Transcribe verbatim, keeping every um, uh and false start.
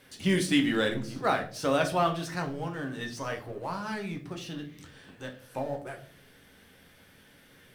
Huge T V ratings. Right. So that's why I'm just kind of wondering. It's like, well, why are you pushing it that far back?